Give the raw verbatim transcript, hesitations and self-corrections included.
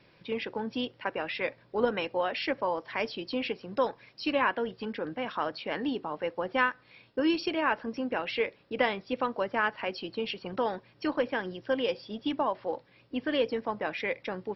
军事攻击。他表示，无论美国是否采取军事行动，叙利亚都已经准备好全力保卫国家。由于叙利亚曾经表示，一旦西方国家采取军事行动，就会向以色列袭击报复，以色列军方表示正部